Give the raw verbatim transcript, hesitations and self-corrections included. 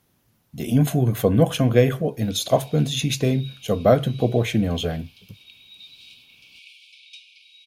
De invoering van nog zo'n regel in het strafpuntensysteem zou buitenproportioneel zijn.